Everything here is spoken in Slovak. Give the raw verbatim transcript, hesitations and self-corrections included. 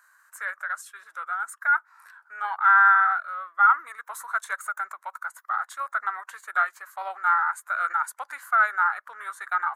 teraz čiže do Dánska. No a vám, milí posluchači, ak sa tento podcast páčil, tak nám určite dajte follow na, na Spotify, na Apple Music a na